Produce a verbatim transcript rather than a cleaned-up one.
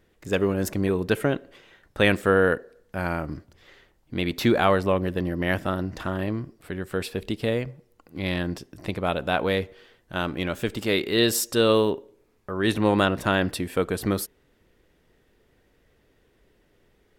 because everyone is going to be a little different. Plan for um, maybe two hours longer than your marathon time for your first fifty K, and think about it that way. Um, you know, fifty K is still a reasonable amount of time to focus most